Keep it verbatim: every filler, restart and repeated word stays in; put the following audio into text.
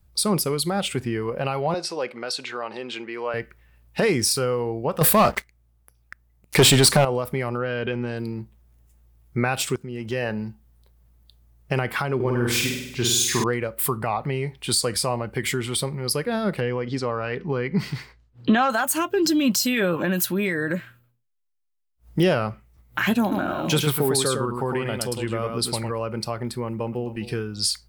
so-and-so is matched with you. And I wanted to like message her on Hinge and be like, hey, so what the fuck? Because she just kind of left me on red and then matched with me again. And I kind of wonder if she just straight up forgot me, just like saw my pictures or something. It was like, oh, okay, like he's all right. Like, no, that's happened to me too. And it's weird. Yeah. I don't know. Just, just before, before we started, started recording, recording, I told, I told you about, about this one girl I've been talking to on Bumble because